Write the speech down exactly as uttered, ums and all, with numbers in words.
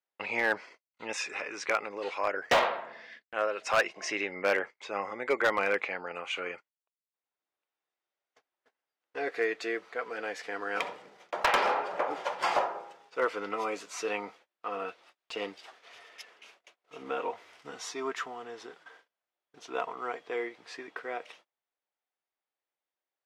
here it's, it's gotten a little hotter. Now that it's hot, you can see it even better. So let me go grab my other camera and I'll show you. Okay, YouTube, got my nice camera out. Oops. Sorry for the noise, it's sitting on a tin of metal. Let's see, which one is it? It's that one right there, you can see the crack.